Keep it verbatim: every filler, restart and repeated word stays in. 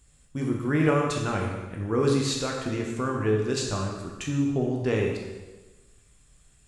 We've agreed on tonight, and Rosie stuck to the affirmative this time for two whole days.